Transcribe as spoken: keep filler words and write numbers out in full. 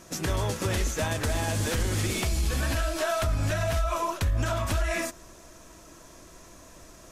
There's no place I'd rather be. No, no, no, no place.